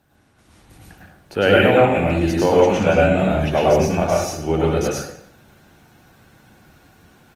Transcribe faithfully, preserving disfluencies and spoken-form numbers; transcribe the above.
Zur Erinnerung an die historischen Rennen am Klausenpass wurde das